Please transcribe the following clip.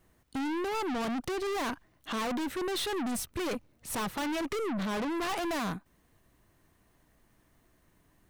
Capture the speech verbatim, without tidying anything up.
ᱤᱧ ᱱᱚᱶᱟ ᱢᱚᱱᱤᱴᱚᱨ ᱨᱮᱭᱟᱜ ᱦᱟᱭ ᱰᱮᱯᱷᱤᱱᱤᱥᱚᱱ ᱰᱤᱥᱯᱞᱮ ᱥᱟᱯᱷᱟ ᱧᱮᱞᱛᱮᱧ ᱵᱷᱟᱹᱲᱩᱢᱵᱷᱟᱜ ᱮᱱᱟ ᱾